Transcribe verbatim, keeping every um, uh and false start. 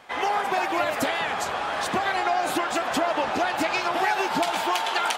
More big left hands. Spot in all sorts of trouble. Glenn taking a really close look. Not